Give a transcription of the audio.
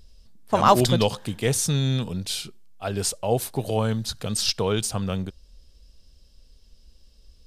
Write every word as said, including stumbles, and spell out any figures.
vom wir haben Auftritt. Oben noch gegessen und alles aufgeräumt, ganz stolz, haben dann